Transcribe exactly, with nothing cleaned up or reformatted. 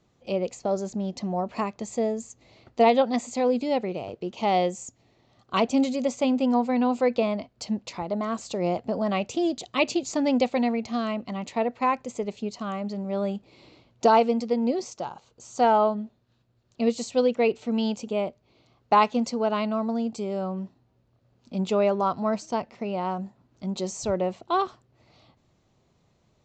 It exposes me to more practices that I don't necessarily do every day, because I tend to do the same thing over and over again to try to master it. But when I teach, I teach something different every time, and I try to practice it a few times and really dive into the new stuff. So it was just really great for me to get back into what I normally do, enjoy a lot more Sat Kriya, and just sort of, oh,